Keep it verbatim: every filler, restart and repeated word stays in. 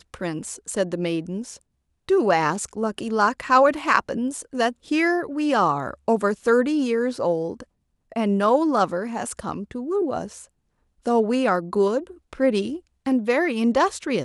Prince," said the maidens. "Do ask Lucky Luck how it happens that here we are, over thirty years old, and no lover has come to woo us, though we are good, pretty, and very industrious."